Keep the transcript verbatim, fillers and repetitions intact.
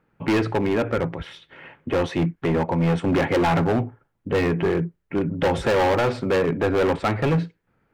pides comida, pero pues yo sí pido comida. Es un viaje largo de, de, de doce horas de, desde Los Ángeles.